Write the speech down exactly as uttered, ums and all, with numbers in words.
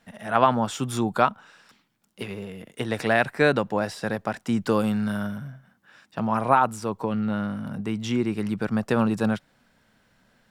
eravamo a Suzuka e, e Leclerc, dopo essere partito in, diciamo, a razzo con dei giri che gli permettevano di tenere